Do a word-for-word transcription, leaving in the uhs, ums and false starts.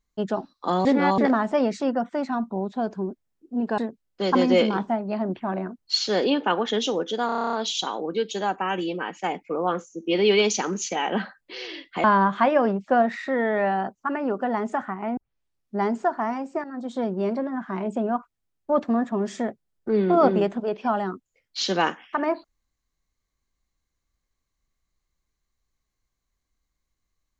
一种。哦，其实马赛也是一个非常不错的同那个，对他们那次马对对，赛也很漂亮。是因为法国城市我知道少，我就知道巴黎、马赛、普罗旺斯，别的有点想不起来了。啊、还有一个是他们有个蓝色海岸，蓝色海岸线呢，就是沿着那个海岸线有不同的城市，嗯嗯，特别特别漂亮。是吧？他们